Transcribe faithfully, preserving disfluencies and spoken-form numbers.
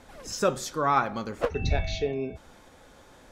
Subscribe, motherfucker. Protection.